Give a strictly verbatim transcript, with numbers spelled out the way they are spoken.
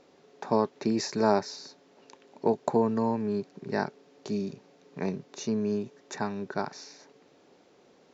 Tortillas Okonomiyaki and Chimichangas